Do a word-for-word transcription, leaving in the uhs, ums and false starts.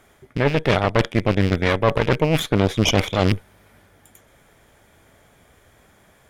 Meldet der Arbeitgeber den Bewerber bei der Berufsgenossenschaft an.